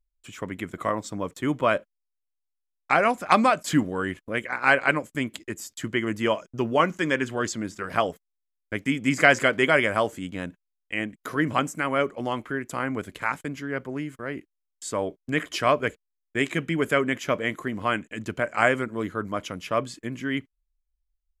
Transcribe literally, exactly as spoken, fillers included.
we should probably give the Cardinals some love too. But I don't. Th- I'm not too worried. Like I, I don't think it's too big of a deal. The one thing that is worrisome is their health. Like these, these guys got, they got to get healthy again. And Kareem Hunt's now out a long period of time with a calf injury, I believe, right? So Nick Chubb, like they could be without Nick Chubb and Kareem Hunt. It dep- I haven't really heard much on Chubb's injury.